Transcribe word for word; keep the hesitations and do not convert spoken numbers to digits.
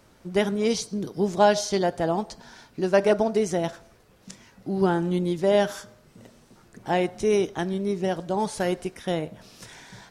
Dernier ouvrage chez La Talente, Le Vagabond des airs, où un univers a été, un univers dense a été créé.